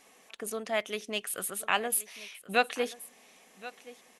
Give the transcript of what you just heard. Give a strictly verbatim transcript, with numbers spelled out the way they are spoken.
gesundheitlich nichts. Es ist alles wirklich